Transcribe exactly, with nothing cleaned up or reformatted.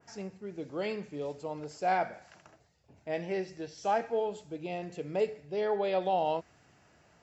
passing through the grain fields on the Sabbath, and his disciples began to make their way along